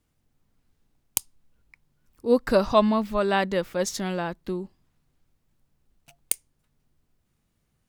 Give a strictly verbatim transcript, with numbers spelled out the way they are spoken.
Woke xɔmevɔ la ɖe fesrẽla to.